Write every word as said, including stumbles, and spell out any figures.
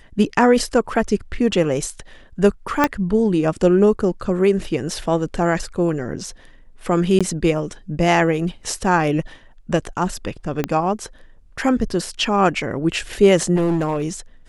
the aristocratic pugilist, the crack bully of the local Corinthians for the Tarasconers, from his build, bearing, style, that aspect of a god, Trumpeter's charger which fears no noise,